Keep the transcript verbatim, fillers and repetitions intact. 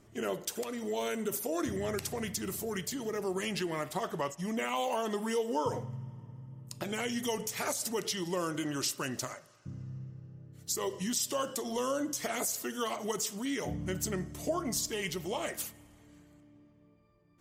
you know, twenty-one to forty-one or twenty-two to forty-two, whatever range you want to talk about, you now are in the real world. And now you go test what you learned in your springtime. So you start to learn, test, figure out what's real. And it's an important stage of life.